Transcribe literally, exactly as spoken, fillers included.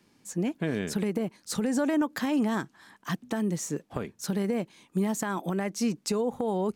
ですね、ええ、それでそれぞれの会があったんです、はい、それで皆さん同じ情報を